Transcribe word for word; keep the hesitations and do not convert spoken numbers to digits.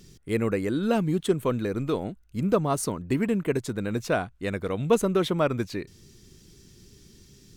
என்னோட எல்லா மியூச்சுவல் ஃபண்ட்ல இருந்தும் இந்த மாசம் டிவிடெண்ட் கிடைச்சத நினைச்சா எனக்கு ரொம்ப சந்தோஷமா இருந்துச்சு.